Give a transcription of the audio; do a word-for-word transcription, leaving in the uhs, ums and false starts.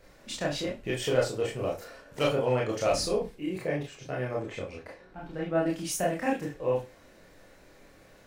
W czasie? Pierwszy raz od ośmiu lat. Trochę wolnego czasu i chęć przeczytania nowych książek. A tutaj pan jakieś stare karty? O